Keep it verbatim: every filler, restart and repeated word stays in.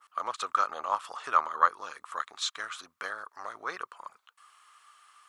I must have gotten an awful hit on my right leg, for I can scarcely bear my weight upon it.